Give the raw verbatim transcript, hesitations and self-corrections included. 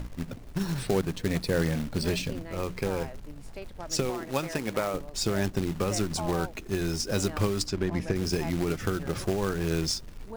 for the Trinitarian position. Okay. So one thing about Sir Anthony Buzzard's work is, as opposed to maybe things that you would have heard before, is